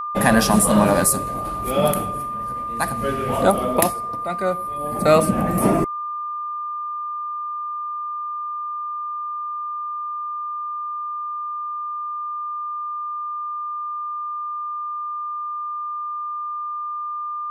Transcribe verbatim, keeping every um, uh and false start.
keine Chance normalerweise. Danke. Ja, passt. Danke. Servus.